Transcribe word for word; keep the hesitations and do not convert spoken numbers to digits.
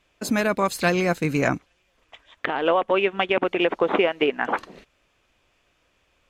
Μέρα από Αυστραλία, Φίβια. Καλό απόγευμα και από τη Λευκοσία, Αντίνα.